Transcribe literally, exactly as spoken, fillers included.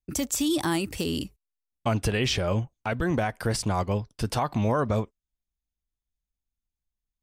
to T I P. On today's show, I bring back Chris Naugle to talk more about